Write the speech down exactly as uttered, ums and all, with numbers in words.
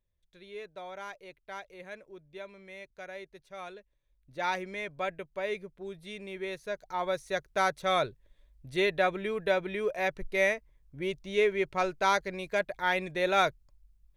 राष्ट्रीय दौरा एकटा एहन उद्यममे करैत छल जाहिमे बड्ड पैघ पूँजी निवेशक आवश्यकता छल जे डब्ल्यूडब्ल्यूएफकेँ वित्तीय विफलताक निकट आनि देलक।